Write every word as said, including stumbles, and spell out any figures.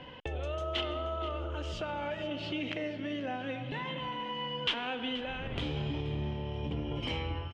Oh, I saw her and she hit me like, I be like.